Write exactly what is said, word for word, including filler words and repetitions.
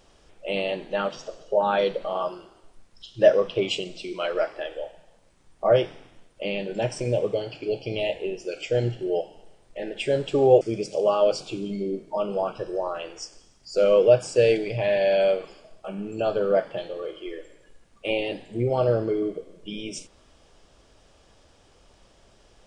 and now just applied um, that rotation to my rectangle. Alright, and the next thing that we're going to be looking at is the trim tool. And the trim tool will just allow us to remove unwanted lines. So let's say we have another rectangle right here, and we want to remove these